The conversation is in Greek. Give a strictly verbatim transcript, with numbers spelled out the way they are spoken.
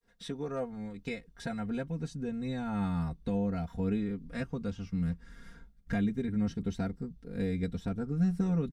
Σίγουρα, και ξαναβλέποντας την ταινία τώρα, χωρί, έχοντας ας πούμε καλύτερη γνώση για το Star Trek, ε, για το Star Trek, δεν θεωρώ ότι